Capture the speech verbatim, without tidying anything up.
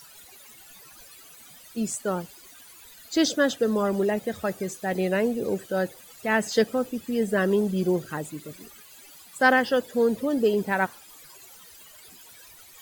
ایستاد. چشمش به مارمولک خاکستری رنگی افتاد که از شکافی توی زمین بیرون خزیده بود. سرش را تون تون به این طرف